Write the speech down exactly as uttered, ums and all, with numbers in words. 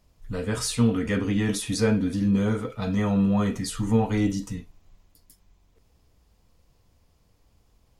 La version de Gabrielle Suzanne de Villeneuve a néanmoins été souvent rééditée.